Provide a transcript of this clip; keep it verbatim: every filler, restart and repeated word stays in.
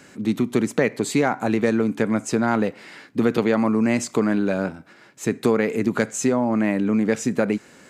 di tutto rispetto, sia a livello internazionale, dove troviamo l'UNESCO nel settore educazione, l'università dei